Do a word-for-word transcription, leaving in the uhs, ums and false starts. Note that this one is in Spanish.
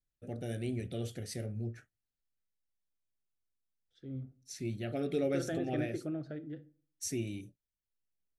deporte de niño y todos crecieron mucho. Sí. Sí, ya cuando tú lo Pero ves también es como de, genético, ¿no? O sea, ya- sí,